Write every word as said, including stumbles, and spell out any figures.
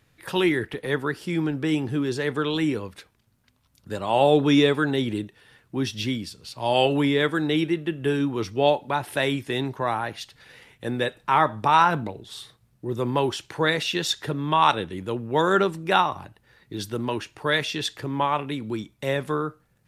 clear to every human being who has ever lived that all we ever needed was Jesus. All we ever needed to do was walk by faith in Christ, and that our Bibles were the most precious commodity. The Word of God is the most precious commodity we ever